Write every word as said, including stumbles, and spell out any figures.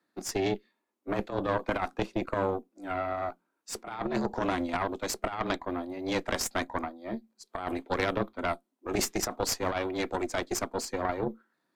metódou, teda technikou uh, správneho konania, alebo to je správne konanie, nie trestné konanie, správny poriadok, teda listy sa posielajú, nie policajti sa posielajú.